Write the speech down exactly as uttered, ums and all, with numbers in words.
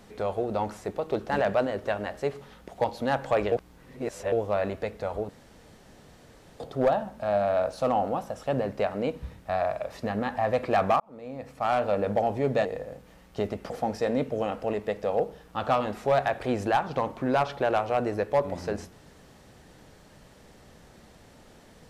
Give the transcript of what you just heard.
pectoraux. Donc, ce n'est pas tout le temps la bonne alternative pour continuer à progresser pour euh, les pectoraux. Pour toi, euh, selon moi, ça serait d'alterner euh, finalement avec la barre, mais faire le bon vieux euh, qui a été pour fonctionner pour, pour les pectoraux. Encore une fois, à prise large, donc plus large que la largeur des épaules pour mmh. solliciter.